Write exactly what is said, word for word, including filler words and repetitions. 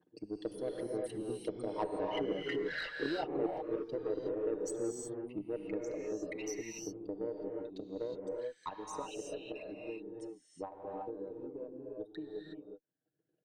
المتفرغة في منطقة عبر الحوار، ويعقد مؤتمر إعلام سامي في مركز الملك حسين للتناظر والمؤتمرات على ساحة البحر الميت بعد الدورة الأولى، وقيل